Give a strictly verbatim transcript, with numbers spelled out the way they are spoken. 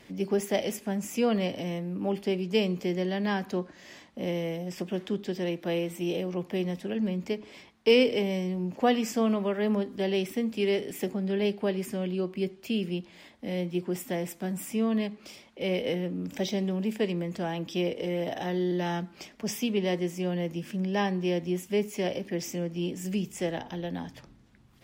di questa espansione eh, molto evidente della NATO, eh, soprattutto tra i paesi europei naturalmente, e eh, quali sono, vorremmo da lei sentire, secondo lei, quali sono gli obiettivi eh, di questa espansione, eh, eh, facendo un riferimento anche eh, alla possibile adesione di Finlandia, di Svezia e persino di Svizzera alla NATO.